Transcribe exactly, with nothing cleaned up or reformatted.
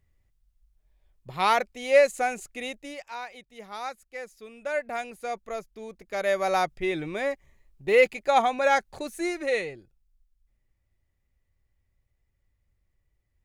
भारतीय संस्कृति आ इतिहासकेँ सुन्दर ढंगसँ प्रस्तुत करयवला फिल्म देखि कऽ हमरा खुशी भेल।